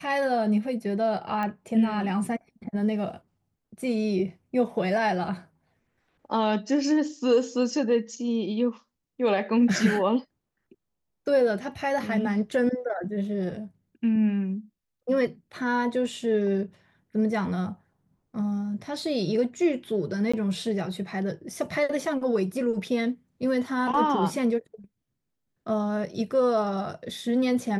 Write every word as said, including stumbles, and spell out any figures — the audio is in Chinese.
拍了，你会觉得啊，天呐，两嗯，三年前的那个记忆又回来了。呃，就是死死去的记忆又又来攻击我了。对的，他拍的还嗯蛮真的，就是嗯因为他就是怎么讲呢？嗯、他是以一个剧组的那种视角去拍的，像拍的像个伪纪录片，因为它的主啊线就是呃一个十年前